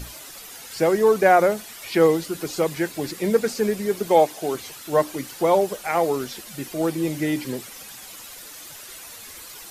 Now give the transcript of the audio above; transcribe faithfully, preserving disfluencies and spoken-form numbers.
Cellular data shows that the subject was in the vicinity of the golf course roughly twelve hours before the engagement.